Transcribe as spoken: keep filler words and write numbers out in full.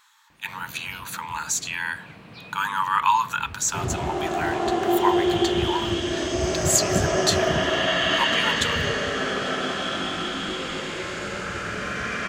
In review from last year, going over all of the episodes and what we learned before we continue on to season two. Hope you enjoy.